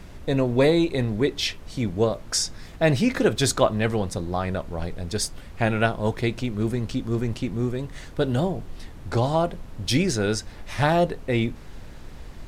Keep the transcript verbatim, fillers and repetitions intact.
in a way in which he works. And he could have just gotten everyone to line up, right? And just handed out, okay, keep moving, keep moving, keep moving. But no, God, Jesus, had a